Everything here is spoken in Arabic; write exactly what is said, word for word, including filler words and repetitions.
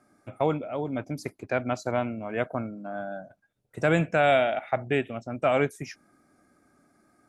أول أول ما تمسك كتاب مثلا وليكن آه، كتاب أنت حبيته، مثلا أنت قريت فيه